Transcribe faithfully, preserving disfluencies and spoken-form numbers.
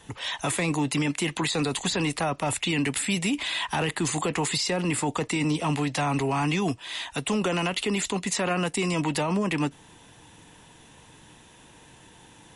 afaingo dimy amby telopolo isanjato kosa ny taham-pahavitrihan'ireo mpifidy araka vokatra ofisialy ny voaka teny Ambohida androany io. Tonga nanatrika ny fotoam-pitsarana teny Ambohida moa Andriamanitra